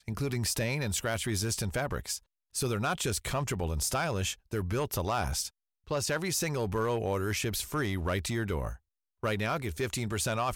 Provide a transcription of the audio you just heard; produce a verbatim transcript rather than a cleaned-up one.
including stain and scratch-resistant fabrics. So they're not just comfortable and stylish, they're built to last. Plus, every single Burrow order ships free right to your door. Right now, get fifteen percent off